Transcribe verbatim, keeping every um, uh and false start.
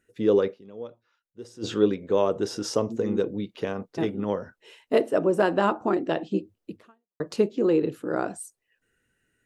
feel like, you know what, this is really God. This is something mm-hmm. that we can't yeah. ignore. It was at that point that he, he kind of articulated for us